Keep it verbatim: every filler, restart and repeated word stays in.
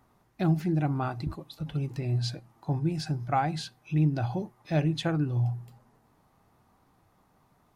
È un film drammatico statunitense con Vincent Price, Linda Ho e Richard Lowe.